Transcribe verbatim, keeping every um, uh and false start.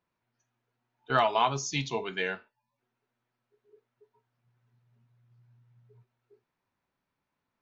There are a lot of seats over there.